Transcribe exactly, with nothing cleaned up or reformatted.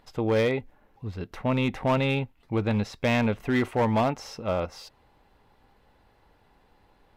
passed away, was it twenty twenty, within a span of three or four months. Uh,